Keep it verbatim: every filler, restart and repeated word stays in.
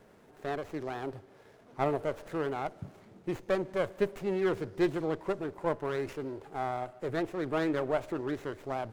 Fantasyland. I don't know if that's true or not. He spent uh, fifteen years at Digital Equipment Corporation, uh, eventually running their Western Research Lab